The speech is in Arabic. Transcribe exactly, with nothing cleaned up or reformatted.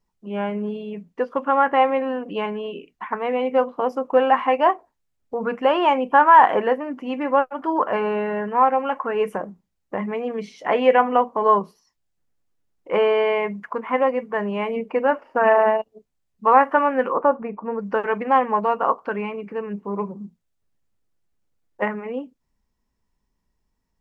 يعني بتدخل فاهمة تعمل يعني حمام، يعني كده بتخلصوا كل حاجة. وبتلاقي يعني فاهمة لازم تجيبي برضو آه نوع رملة كويسة، فاهماني؟ مش أي رملة وخلاص. آه بتكون حلوة جدا يعني كده. ف بضاعة تمن القطط بيكونوا متدربين على الموضوع ده أكتر يعني كده من صغرهم، فاهماني؟